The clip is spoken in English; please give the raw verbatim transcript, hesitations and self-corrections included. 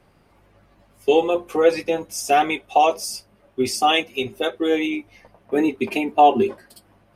Former President Sammy Potts resigned in February when it became public.